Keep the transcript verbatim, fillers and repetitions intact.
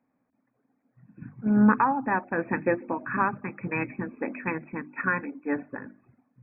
Um, all about those invisible cosmic connections that transcend time and distance.